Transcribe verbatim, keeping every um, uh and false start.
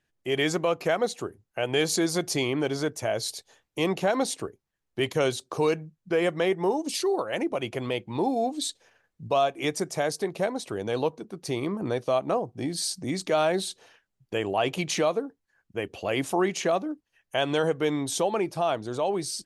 it is about chemistry. And this is a team that is a test in chemistry, because could they have made moves? Sure, anybody can make moves, but it's a test in chemistry. And they looked at the team and they thought, no, these, these guys, they like each other. They play for each other. And there have been so many times, there's always